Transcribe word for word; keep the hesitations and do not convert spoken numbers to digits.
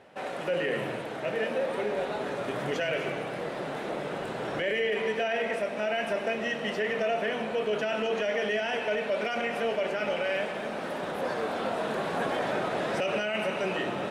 मुशायरा मेरी इल्तिजा है कि सत्यनारायण सत्तन जी पीछे की तरफ है, उनको दो चार लोग जाके ले आए। करीब पंद्रह मिनट से वो परेशान हो रहे हैं। सत्यनारायण सत्तन जी।